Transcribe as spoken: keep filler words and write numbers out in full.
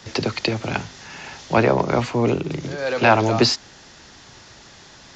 Inte duktiga på det. Och jag, jag får lära mig att bes-